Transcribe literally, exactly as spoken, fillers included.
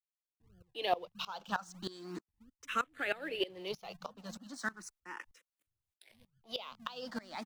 you know, podcasts being top priority in the news cycle because we deserve respect. Yeah, I agree. I